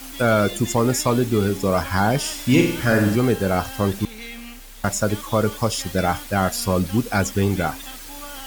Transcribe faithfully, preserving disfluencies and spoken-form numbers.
طوفان سال دو هزار و هشت یک پنجم درختان که درصد کار کاشت درخت در سال بود از بین رفت.